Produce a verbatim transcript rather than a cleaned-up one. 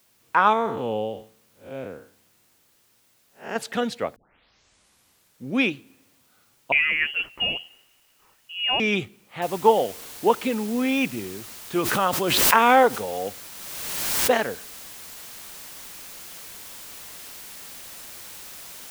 Our, uh, that's construct. We, we have a goal. What can we do to accomplish our goal better?